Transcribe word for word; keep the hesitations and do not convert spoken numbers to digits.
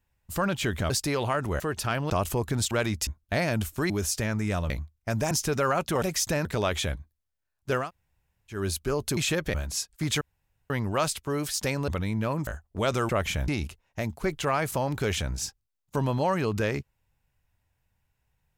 Furniture Company, Steel Hardware for timely, thoughtful, ready to, and free withstand the elements. And that's to their outdoor extend collection. Their outdoor is built to shipments, featuring rust-proof stainless company known for weather destruction, teak, and quick-dry foam cushions. For Memorial Day,